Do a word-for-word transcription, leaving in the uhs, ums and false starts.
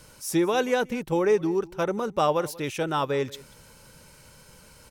સેવાલિયાથી થોડે દૂર thermal power station આવેલ છે.